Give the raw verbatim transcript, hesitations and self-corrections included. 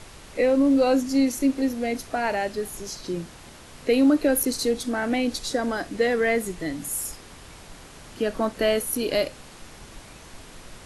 Eu não gosto de simplesmente parar de assistir. Tem uma que eu assisti ultimamente que chama The Residence, que acontece... É,